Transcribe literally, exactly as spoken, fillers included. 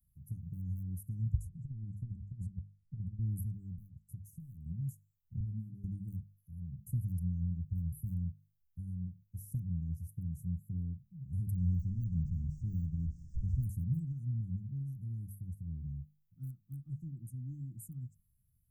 cut by Harry Skellin, particularly through the prism of the rules that are about to change. A reminder that he got a two thousand nine hundred pounds fine and a seven-day suspension for hitting the horse eleven times, three over the, the threshold. More of that in a moment. What about the race, first of all, though? Uh, I, I thought it was a really exciting